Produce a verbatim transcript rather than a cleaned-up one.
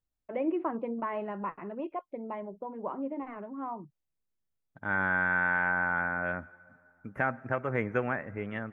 Đến cái phần trình bày là bạn đã biết cách trình bày một tô mì Quảng như thế nào đúng không? À, theo theo tôi hình dung ấy thì như